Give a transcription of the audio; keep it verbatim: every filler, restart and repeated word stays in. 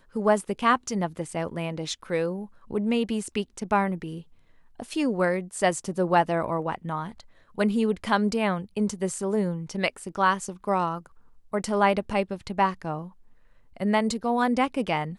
who was the captain of this outlandish crew, would maybe speak to Barnaby, a few words as to the weather or what not, when he would come down into the saloon to mix a glass of grog or to light a pipe of tobacco, and then to go on deck again,